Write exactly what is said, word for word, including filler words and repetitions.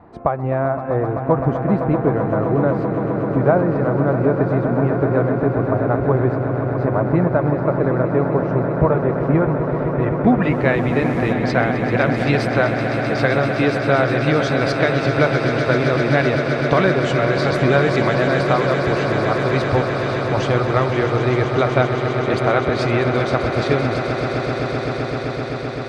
España el Corpus Christi, pero en algunas ciudades y en algunas diócesis, muy especialmente, pues mañana jueves, se mantiene también esta celebración con su proyección eh, pública evidente, esa gran fiesta, esa gran fiesta de Dios en las calles y plazas de nuestra vida ordinaria. Toledo es una de esas ciudades y mañana a esta hora pues el arzobispo Monseñor Braulio Rodríguez Plaza estará presidiendo esa procesión.